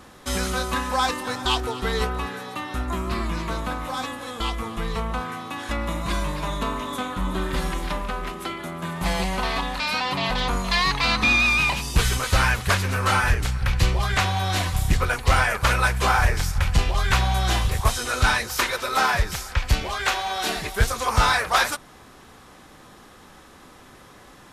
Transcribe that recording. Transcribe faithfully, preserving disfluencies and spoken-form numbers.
This is the price we have to pay. This is the price we have to pay. Pushing my time, catching the rhyme. People them cry, running like flies. They're crossing the line, sick of the lies. If you're so high, rise up.